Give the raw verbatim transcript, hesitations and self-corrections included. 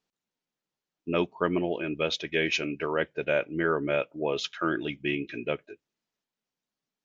No criminal investigation directed at Miramet was currently being conducted.